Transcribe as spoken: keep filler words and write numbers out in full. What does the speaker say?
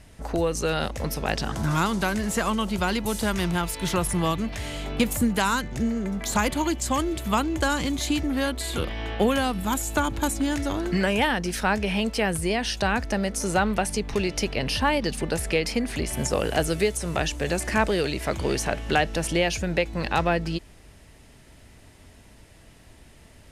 Kurse und so weiter. Ja, und dann ist ja auch noch die Walibot-Therme im Herbst geschlossen worden. Gibt es denn da einen Zeithorizont, wann da entschieden wird oder was da passieren soll? Naja, die Frage hängt ja sehr stark damit zusammen, was die Politik entscheidet, wo das Geld hinfließen soll. Also wird zum Beispiel das Cabriolet vergrößert, bleibt das Leerschwimmbecken aber die